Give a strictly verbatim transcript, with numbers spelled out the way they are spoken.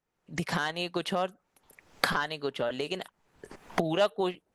दिखाने कुछ और, खाने कुछ और, लेकिन पूरा